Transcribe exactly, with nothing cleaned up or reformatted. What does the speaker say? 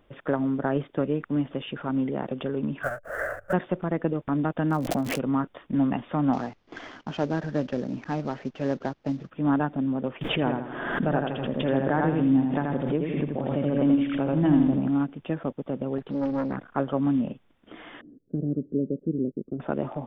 la umbra istoriei, cum este și familia regelui Mihai, dar se pare că deocamdată n-au confirmat nume sonore. Așadar, regele Mihai va fi celebrat pentru prima dată în mod oficial, dar această celebrare vine prea târziu și după o serie de mișcări neîndemnatice făcute de ultimul monarh al României. Care rup legăturile cu Casa de Hoh.